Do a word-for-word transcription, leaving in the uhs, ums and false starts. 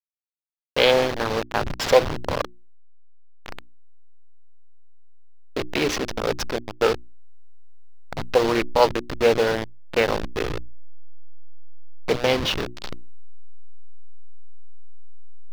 And I will have some more. This is how it's going to look after we fold it together and get on the dimensions.